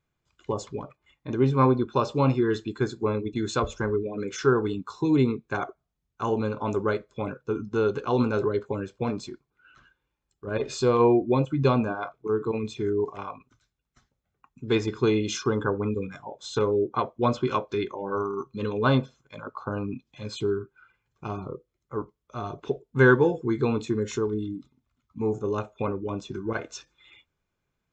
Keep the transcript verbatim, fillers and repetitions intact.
plus one. And the reason why we do plus one here is because when we do substring, we want to make sure we're including that element on the right pointer, the, the, the element that the right pointer is pointing to, right? So once we've done that, we're going to um, basically shrink our window now. So uh, once we update our minimum length and our current answer uh, or, uh, variable, we're going to make sure we move the left pointer one to the right.